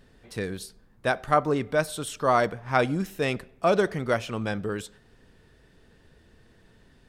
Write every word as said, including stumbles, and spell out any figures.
that probably best describe how you think other congressional members